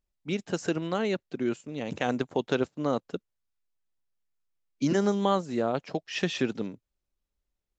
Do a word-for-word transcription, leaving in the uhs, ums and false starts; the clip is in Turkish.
bir tasarımlar yaptırıyorsun. Yani kendi fotoğrafını atıp. İnanılmaz ya. Çok şaşırdım.